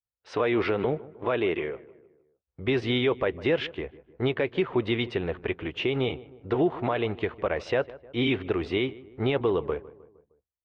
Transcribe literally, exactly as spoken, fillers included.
свою жену Валерию. Без ее поддержки никаких удивительных приключений двух маленьких поросят и их друзей не было бы.